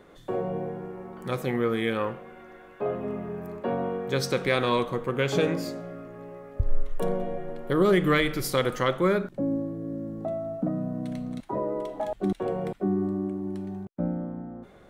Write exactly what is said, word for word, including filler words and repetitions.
Nothing really, you know. Just the piano chord progressions. They're really great to start a track with.